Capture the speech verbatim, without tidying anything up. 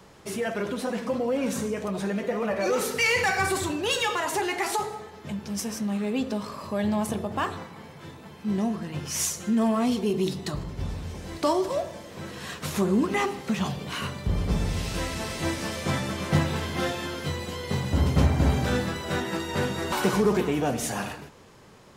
Pero tú sabes cómo es ella cuando se le mete algo en la cabeza. ¿Y usted acaso es un niño para hacerle caso? Entonces no hay bebito. ¿Joel no va a ser papá? No, Grace. No hay bebito. Todo fue una broma. Te juro que te iba a avisar.